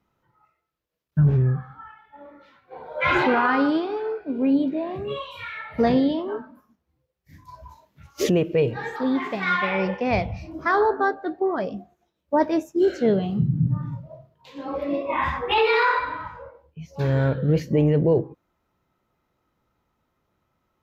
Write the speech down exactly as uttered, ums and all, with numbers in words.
Um, Crying, reading, playing, sleeping. Sleeping, very good. How about the boy? What is he doing? He's uh, reading the book.